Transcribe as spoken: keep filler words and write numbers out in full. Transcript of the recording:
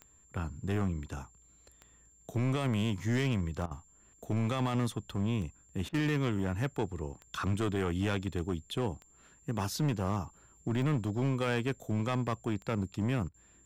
란 내용입니다. 공감이 유행입니다. 공감하는 소통이 힐링을 위한 해법으로 강조되어 이야기되고 있죠. 예, 맞습니다. 우리는 누군가에게 공감받고 있다 느끼면